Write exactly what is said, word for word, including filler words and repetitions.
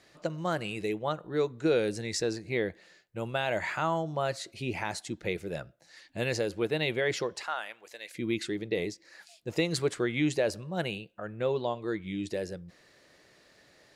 the money, they want real goods. And he says here, no matter how much he has to pay for them. And it says, within a very short time, within a few weeks or even days, the things which were used as money are no longer used as a